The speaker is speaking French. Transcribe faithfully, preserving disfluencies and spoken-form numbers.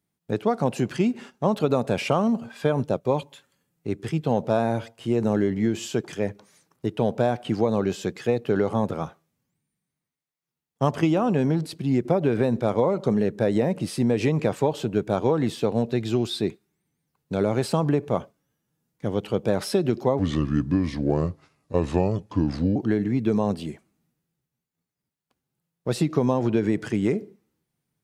Mais toi, quand tu pries, entre dans ta chambre, ferme ta porte et prie ton Père qui est dans le lieu secret. Et ton Père qui voit dans le secret te le rendra. En priant, ne multipliez pas de vaines paroles comme les païens qui s'imaginent qu'à force de paroles, ils seront exaucés. Ne leur ressemblez pas, car votre Père sait de quoi vous avez besoin avant que vous le lui demandiez. Voici comment vous devez prier.